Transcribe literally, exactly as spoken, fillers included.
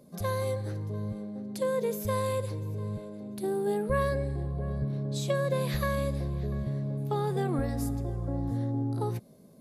Time to decide. Do we run? Should I hide for the rest?